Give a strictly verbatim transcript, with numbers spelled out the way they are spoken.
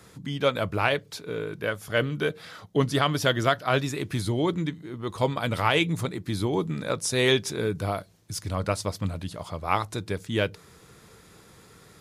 Biedern, er bleibt äh, der Fremde. Und Sie haben es ja gesagt, all diese Episoden, die bekommen einen Reigen von Episoden erzählt. Äh, da ist genau das, was man natürlich auch erwartet. Der Fiat